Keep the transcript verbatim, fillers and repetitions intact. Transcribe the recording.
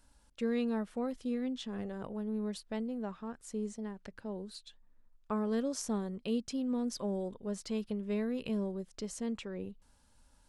During our fourth year in China, when we were spending the hot season at the coast, our little son, eighteen months old, was taken very ill with dysentery.